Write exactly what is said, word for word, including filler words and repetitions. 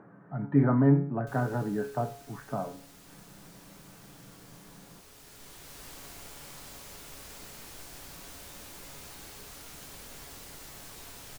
Antigament la casa havia estat hostal.